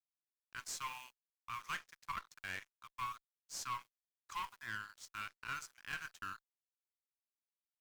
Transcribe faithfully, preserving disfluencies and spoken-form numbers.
And so I would like to talk today about some common errors that, as an editor,